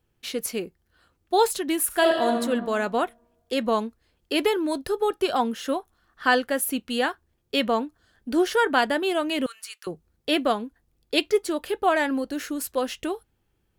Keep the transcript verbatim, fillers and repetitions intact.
এসেছে পোস্টডিসকাল অঞ্চল বরাবর এবং এদের মধ্যবর্তী অংশ হালকা সিপিয়া এবং ধূসর বাদামি রঙে রঞ্জিত এবং একটি চোখে পড়ার মতো সুস্পষ্ট।